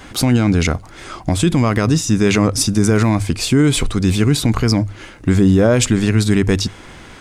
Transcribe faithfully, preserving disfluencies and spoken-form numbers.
sanguin déjà. Ensuite, on va regarder si des agents, si des agents infectieux, surtout des virus, sont présents. Le V I H, le virus de l'hépatite